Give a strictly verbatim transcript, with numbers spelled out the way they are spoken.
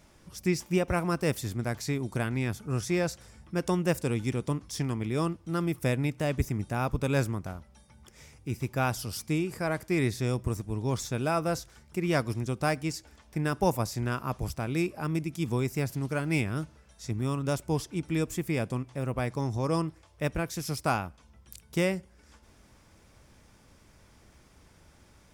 στις διαπραγματεύσεις μεταξύ Ουκρανίας-Ρωσίας, με τον δεύτερο γύρο των συνομιλιών να μην φέρνει τα επιθυμητά αποτελέσματα. Ηθικά σωστή χαρακτήρισε ο Πρωθυπουργός της Ελλάδας, Κυριάκος Μητσοτάκης, την απόφαση να αποσταλεί αμυντική βοήθεια στην Ουκρανία, σημειώνοντας πως η πλειοψηφία των ευρωπαϊκών χωρών έπραξε σωστά. Και